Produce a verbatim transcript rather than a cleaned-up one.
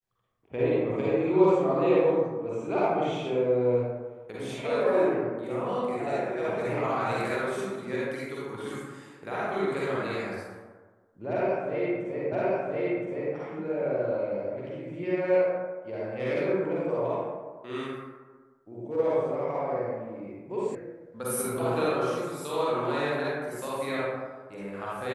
فاهم؟ فهي دي جوه السعوديه برضه، بس لا مش مش حلوه قوي. يا راجل لا يا راجل حرام عليك، انا بشوف فيديوهات تيك توك وبشوف العالم كله بيتكلم عليها يا اسطى. لا لا فايد فايد لا لا فايد فايد احلى اماكن فيها. يعني هي غالبا كلها بتبقى بحر امم. وكرة بصراحة. يعني بص، بس البحر انا بشوف الصور المياه هناك صافيه، يعني حرفيا